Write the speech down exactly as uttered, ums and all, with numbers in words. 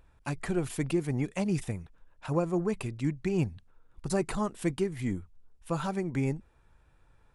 I could have forgiven you anything, however wicked you'd been, but I can't forgive you for having been